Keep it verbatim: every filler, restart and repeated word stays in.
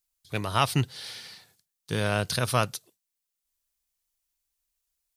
Bremerhaven. Der Treffer hat